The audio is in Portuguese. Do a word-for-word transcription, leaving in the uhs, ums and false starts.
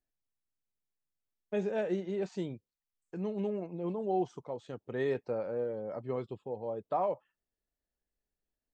Mas é, e e assim, eu não não eu não ouço Calcinha Preta, eh, Aviões do Forró e tal